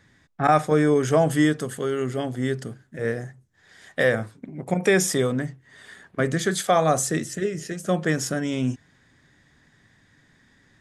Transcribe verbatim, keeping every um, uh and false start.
Ah, foi o João Vitor, foi o João Vitor. É, é, aconteceu, né? Mas deixa eu te falar, vocês vocês- vocês estão pensando em.